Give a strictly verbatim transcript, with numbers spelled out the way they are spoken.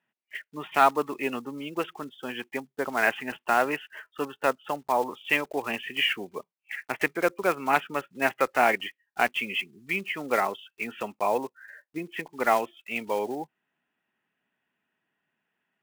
No sábado e no domingo, as condições de tempo permanecem estáveis sobre o estado de São Paulo, sem ocorrência de chuva. As temperaturas máximas nesta tarde atingem vinte e um graus em São Paulo, vinte e cinco graus em Bauru,